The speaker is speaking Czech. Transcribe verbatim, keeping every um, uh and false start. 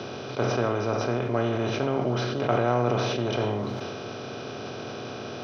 specializaci mají většinou úzký areál rozšíření.